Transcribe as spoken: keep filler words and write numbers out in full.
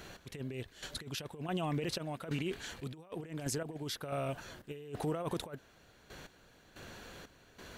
gutembera twe gushaka umwanya wa mbere cyangwa wa kabiri uduha uburenganzira bwo gushika kuraba ko twa